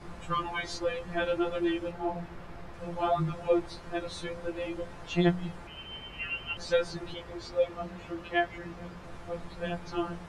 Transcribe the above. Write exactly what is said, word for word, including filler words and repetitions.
Tronway Slade had another name at home, and while in the woods had assumed the name of Champion. Success in keeping slave hunters from capturing him was at that time